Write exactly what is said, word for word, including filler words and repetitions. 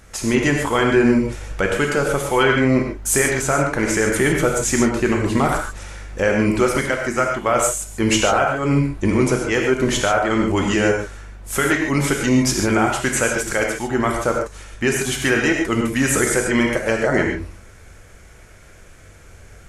Medienfreundin bei Twitter verfolgen. Sehr interessant, kann ich sehr empfehlen, falls das jemand hier noch nicht macht. Ähm, du hast mir gerade gesagt, du warst im Stadion, in unserem ehrwürdigen Stadion, wo ihr völlig unverdient in der Nachspielzeit das drei zwei gemacht habt. Wie hast du das Spiel erlebt und wie ist es euch seitdem ergangen?